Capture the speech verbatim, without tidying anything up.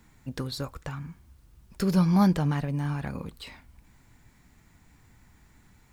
Duzzogtam. Tudom, mondtam már, hogy ne haragudj.